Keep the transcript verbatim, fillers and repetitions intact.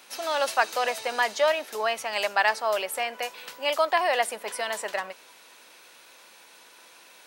Es uno de los factores de mayor influencia en el embarazo adolescente en el contagio de las infecciones de transmisión.